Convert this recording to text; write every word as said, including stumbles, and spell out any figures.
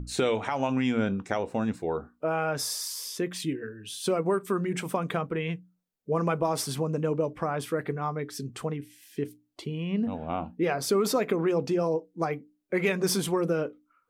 So how long were you in California for? Uh, six years. So I worked for a mutual fund company. One of my bosses won the Nobel Prize for Economics in twenty fifteen. Oh, wow. Yeah. So it was like a real deal. Like, again, this is where the